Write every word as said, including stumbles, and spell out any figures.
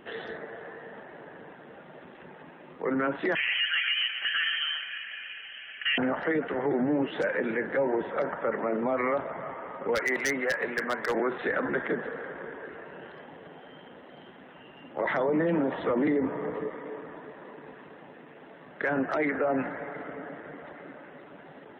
والمسيح يحيطه موسى اللي اتجوز اكتر من مرة وإيليا اللي ما اتجوزش قبل كده، وحوالين الصليب كان ايضا